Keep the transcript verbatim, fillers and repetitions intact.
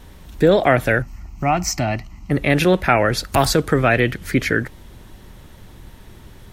Bill Arthur, Rod Studd, and Angela Powers also provided featured.